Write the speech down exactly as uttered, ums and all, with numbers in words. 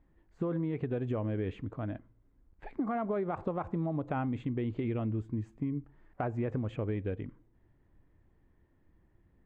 ظلمیه که داره جامعه بهش میکنه. فکر میکنم گاهی وقتا وقتی ما متهم میشیم به اینکه ایران دوست نیستیم، وضعیت مشابهی داریم.